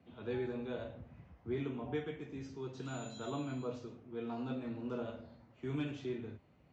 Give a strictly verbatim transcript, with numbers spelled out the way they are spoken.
అదేవిధంగా వీళ్ళు మభ్యపెట్టి తీసుకువచ్చిన దళం మెంబర్స్ వీళ్ళందరినీ ముందర హ్యూమన్ షీల్డ్